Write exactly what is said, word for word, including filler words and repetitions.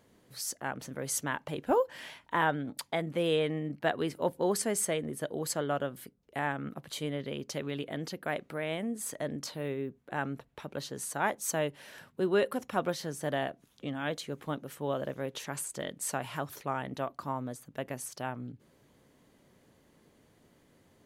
um, some very smart people. Um, and then, but we've also seen there's also a lot of um, opportunity to really integrate brands into um, publishers' sites. So we work with publishers that are, you know, to your point before, that are very trusted. So healthline dot com is the biggest um